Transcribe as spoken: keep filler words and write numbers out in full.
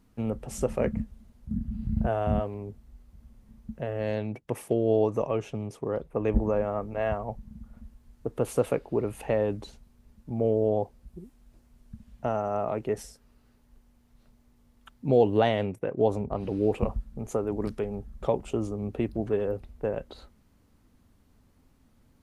in the Pacific. Um, and before the oceans were at the level they are now, the Pacific would have had more, uh, I guess, more land that wasn't underwater. And so there would have been cultures and people there that